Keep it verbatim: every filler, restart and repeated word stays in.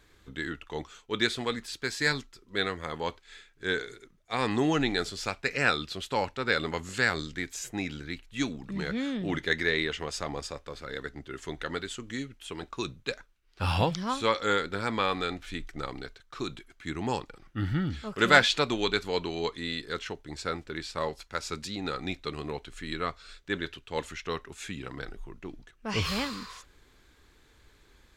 det utgång. Och det som var lite speciellt med de här var att eh, anordningen som satte eld, som startade elden, var väldigt snillrikt gjord med mm. olika grejer som var sammansatta. Så här, jag vet inte hur det funkar, men det såg ut som en kudde. Jaha. Så eh, den här mannen fick namnet kuddpyromanen. Mm-hmm. Okay. Och det värsta dådet var då i ett shoppingcenter i South Pasadena nittonhundraåttiofyra. Det blev totalt förstört och fyra människor dog. Vad hemskt.